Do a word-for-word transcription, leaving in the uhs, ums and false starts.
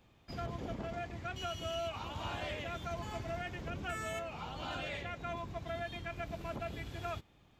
ప్రైవేటీకరణకు మద్దతు ఇచ్చిన